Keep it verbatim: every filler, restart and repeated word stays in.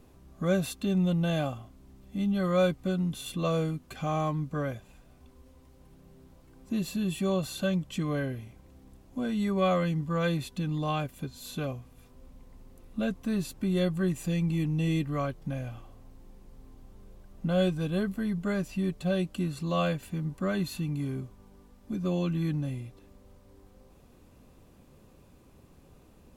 Rest in the now, in your open, slow, calm breath. This is your sanctuary, where you are embraced in life itself. Let this be everything you need right now. Know that every breath you take is life embracing you with all you need.